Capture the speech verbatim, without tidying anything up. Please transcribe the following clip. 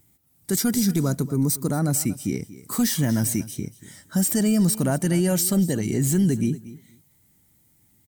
تو چھوٹی چھوٹی باتوں پہ مسکرانا سیکھیے، خوش رہنا سیکھیے، ہنستے رہیے، مسکراتے رہیے اور سنتے رہیے۔ زندگی